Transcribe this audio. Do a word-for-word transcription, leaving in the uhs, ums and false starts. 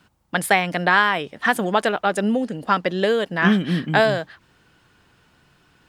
มันแซงกันได้ถ้าสมมุติว่าจะเราจะมุ่งถึงความเป็นเลิศนะเออ